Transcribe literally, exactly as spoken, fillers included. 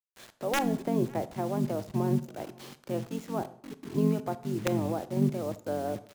But what I understand is like Taiwan there was once like there was this what New Year party event or what then there was a